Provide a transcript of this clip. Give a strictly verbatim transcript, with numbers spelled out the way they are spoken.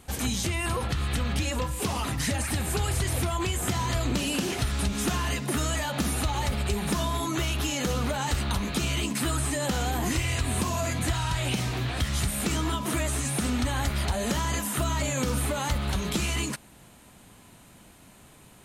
You don't give a fuck. Just the voices from inside of me. Don't try to put up a fight, it won't make it alright. I'm getting closer, live or die. You feel my presence tonight. I light a fire of fright. I'm getting